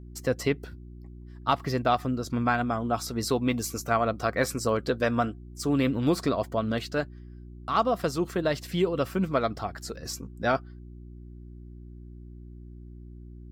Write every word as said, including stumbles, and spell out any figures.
ist der Tipp. Abgesehen davon, dass man meiner Meinung nach sowieso mindestens dreimal am Tag essen sollte, wenn man zunehmen und Muskeln aufbauen möchte. Aber versuch vielleicht vier oder fünfmal am Tag zu essen. Ja?